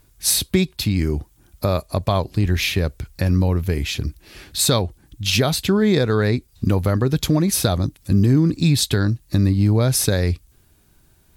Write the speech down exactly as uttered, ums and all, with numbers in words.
speak to you uh, about leadership and motivation. So just to reiterate, November the twenty-seventh, noon Eastern in the U S A,